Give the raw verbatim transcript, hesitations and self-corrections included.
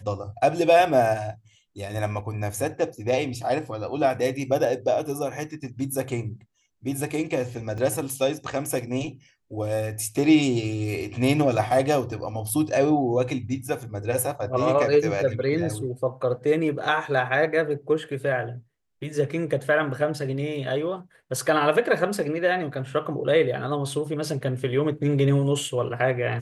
المفضله قبل بقى ما، يعني لما كنا في سته ابتدائي مش عارف ولا اولى اعدادي، بدات بقى تظهر حته البيتزا كينج. بيتزا كينج كانت في المدرسه السلايس بخمسة جنيه، وتشتري اتنين ولا حاجه وتبقى مبسوط قوي وواكل بيتزا في المدرسه، فالدنيا اه، كانت انت بتبقى جميله برنس قوي. وفكرتني باحلى حاجه في الكشك فعلا. بيتزا كينج كانت فعلا بخمسة جنيه، ايوه. بس كان على فكره خمسة جنيه ده يعني ما كانش رقم قليل، يعني انا مصروفي مثلا كان في اليوم اتنين جنيه ونص ولا حاجه يعني.